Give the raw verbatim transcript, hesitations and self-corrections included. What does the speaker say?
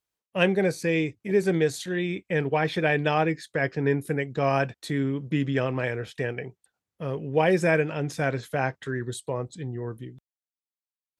I'm gonna say it is a mystery, and why should I not expect an infinite God to be beyond my understanding? Uh, why is that an unsatisfactory response in your view?